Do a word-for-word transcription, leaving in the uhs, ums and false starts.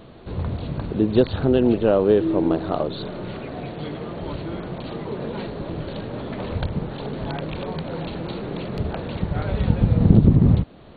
It is just one hundred meters away from my house.